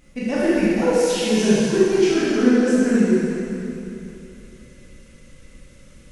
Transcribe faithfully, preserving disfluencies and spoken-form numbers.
In everything else, she is as good-natured and earnest as anything.